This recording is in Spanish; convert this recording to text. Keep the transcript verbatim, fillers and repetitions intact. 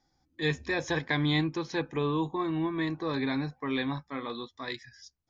Este acercamiento se produjo en un momento de grandes problemas para los dos países.